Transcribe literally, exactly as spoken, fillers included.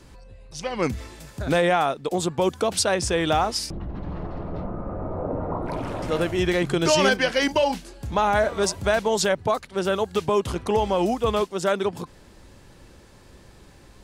Zwemmen. Nee ja, de, onze boot kapseisde helaas. Dat heeft iedereen kunnen dan zien. Dan heb je geen boot. Maar we, we hebben ons herpakt. We zijn op de boot geklommen. Hoe dan ook, we zijn erop gekomen.